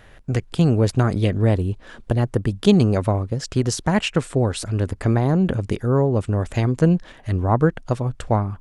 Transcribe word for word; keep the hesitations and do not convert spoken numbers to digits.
The king was not yet ready, but at the beginning of August he dispatched a force under the command of the Earl of Northampton and Robert of Artois